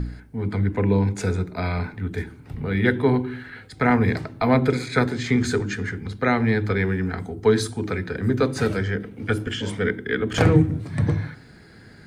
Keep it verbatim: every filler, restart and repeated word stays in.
tam vypadlo C Z a Duty. Jako správný amatér začátečník se učím všechno správně, tady vidím nějakou pojistku, tady to je imitace, takže bezpečný směr je dopředu.